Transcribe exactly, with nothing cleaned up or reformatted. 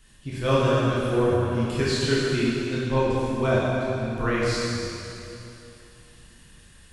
He fell down before her, he kissed her feet, and both wept and embraced her.